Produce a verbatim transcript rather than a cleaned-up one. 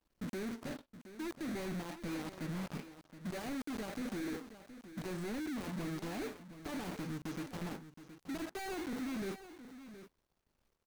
देर तक एक वॉल माप तैयार करना है। जाए जाते हुए जब वॉल माप बन जाए तब आके मुझे दिखाना। लगता है बिजली